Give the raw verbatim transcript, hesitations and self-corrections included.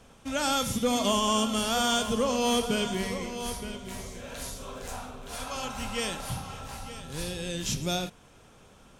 رفت و آمد رو ببین یه بار دیگه عشق و